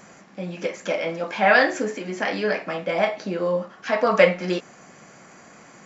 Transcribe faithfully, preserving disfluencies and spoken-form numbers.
and you get scared and your parents who sit beside you like my dad he will hyperventilate